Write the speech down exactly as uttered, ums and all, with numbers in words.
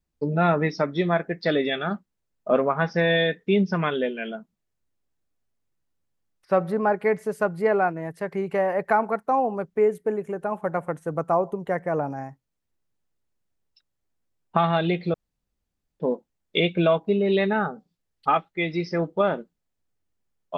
तुम ना अभी सब्जी मार्केट चले जाना और वहां से तीन सामान ले लेना। सब्जी मार्केट से सब्जियां लाने हैं। अच्छा ठीक है, एक काम करता हूँ, मैं पेज पे लिख लेता हूँ फटाफट से। बताओ तुम क्या क्या लाना है। हाँ हाँ, लिख लो। तो एक लौकी ले लेना, हाफ के जी से ऊपर।